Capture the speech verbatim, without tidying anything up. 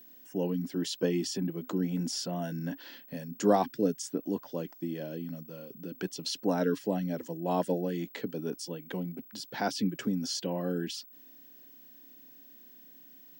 flowing through space into a green sun, and droplets that look like the uh, you know the the bits of splatter flying out of a lava lake, but that's like going just passing between the stars.